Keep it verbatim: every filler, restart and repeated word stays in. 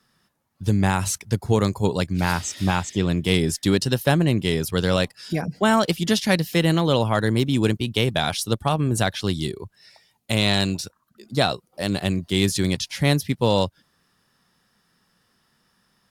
the mask, the quote unquote, like mask masculine gaze. Do it to the feminine gaze where they're like, yeah. well, if you just tried to fit in a little harder, maybe you wouldn't be gay bashed. So the problem is actually you. And yeah, and, and gays doing it to trans people.